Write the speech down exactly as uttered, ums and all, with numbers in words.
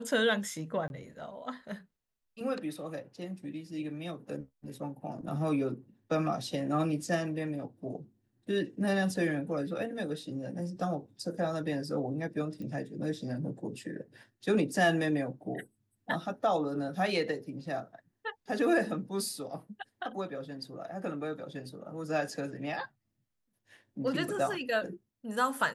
车让习惯了，你知道吗？因为比如说 OK， 今天举例是一个没有灯的状况，然后有斑马线，然后你站在那边没有过，就是那辆车员过来说，哎，那边有个行人，但是当我车开到那边的时候，我应该不用停太久，那个行人会过去了。结果你站在那边没有过，然后他到了呢，他也得停下来，他就会很不爽，他不会表现出来，他可能不会表现出来，或者在车子里面啊，你我觉得听不到。这是一个你知道反